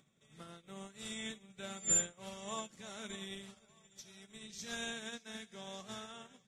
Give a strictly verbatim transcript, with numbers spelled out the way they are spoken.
منو این دم آخری چی میشه نگاهم